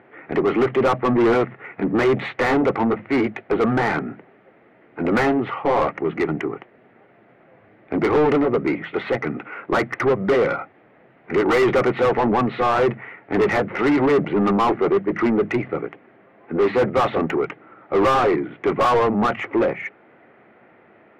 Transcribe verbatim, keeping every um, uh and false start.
And it was lifted up from the earth, and made stand upon the feet as a man. And a man's heart was given to it. And behold, another beast, a second, like to a bear. And it raised up itself on one side, and it had three ribs in the mouth of it between the teeth of it. And they said thus unto it, Arise, devour much flesh.